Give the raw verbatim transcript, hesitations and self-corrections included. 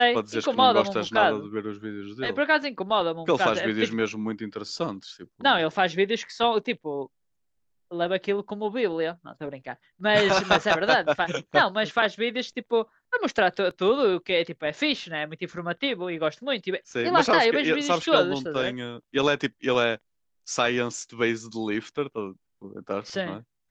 para dizer que não gostas um nada de ver os vídeos dele. É, por acaso incomoda-me um bocado. Ele faz é, vídeos tipo... mesmo muito interessantes. Tipo... Não, ele faz vídeos que são, tipo, leva aquilo como Bíblia. Não, estou a brincar. Mas, mas é verdade. Faz... Não, mas faz vídeos, tipo, a mostrar t- tudo, o que é, tipo, é fixe, né? É muito informativo e gosto muito. E, Sim, e lá está, eu vejo vídeos todos. Ele, tem... ele é, tipo, ele é science-based lifter, então, não é?